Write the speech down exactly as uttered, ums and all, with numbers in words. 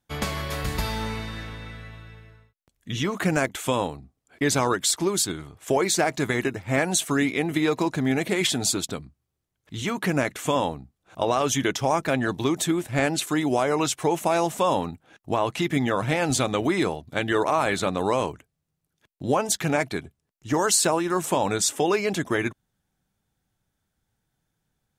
Uconnect Phone is our exclusive voice-activated hands-free in-vehicle communication system. Uconnect Phone allows you to talk on your Bluetooth hands-free wireless profile phone while keeping your hands on the wheel and your eyes on the road. Once connected, your cellular phone is fully integrated